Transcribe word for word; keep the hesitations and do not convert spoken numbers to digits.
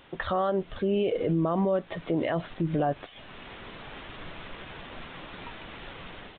Grand Prix im Mammut den ersten Platz.